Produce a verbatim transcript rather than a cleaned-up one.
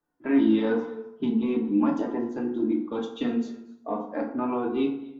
Years, he gave much attention to the questions of ethnology